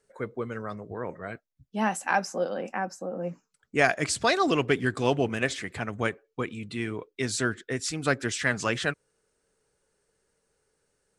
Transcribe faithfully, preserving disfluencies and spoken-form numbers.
equip women around the world, right? Yes, absolutely. Absolutely. Yeah. Explain a little bit your global ministry, kind of what, what you do. Is there, it seems like there's translation.